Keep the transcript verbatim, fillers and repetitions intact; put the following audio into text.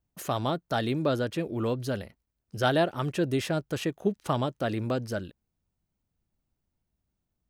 फामाद तालीमबाजाचें उलोवप जालें. जाल्यार आमच्या देशांत तशे खूब फामाद तालीमबाज जाल्ले.